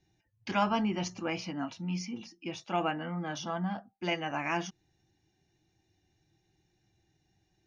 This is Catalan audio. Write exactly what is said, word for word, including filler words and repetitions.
Troben i destrueixen els míssils i es troben en una zona plena de gasos.